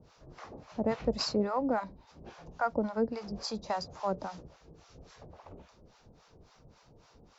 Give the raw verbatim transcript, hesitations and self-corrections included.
Рэпер Серега. Как он выглядит сейчас? Фото.